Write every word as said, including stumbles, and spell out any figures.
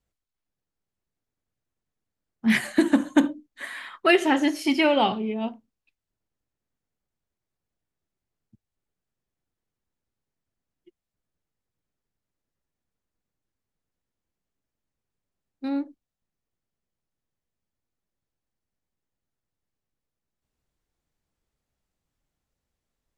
为啥是七舅姥爷啊？嗯，